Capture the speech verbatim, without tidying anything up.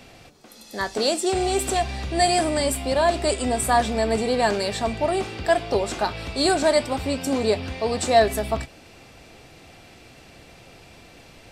На третьем месте нарезанная спиралькой и насаженная на деревянные шампуры картошка. Ее жарят во фритюре. Получаются фактически